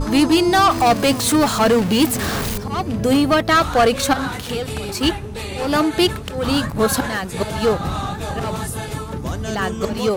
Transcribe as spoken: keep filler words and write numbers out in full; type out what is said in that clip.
विभिन्न अपेक्षुहरूबीच थप दुईवटा परीक्षण खेलपछि ओलम्पिक टोली घोषणा गरियो र गरियो